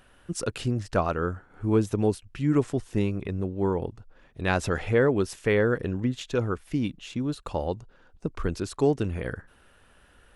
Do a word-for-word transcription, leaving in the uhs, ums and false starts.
Once a king's daughter, who was the most beautiful thing in the world, and as her hair was fair and reached to her feet, she was called the Princess Goldenhair.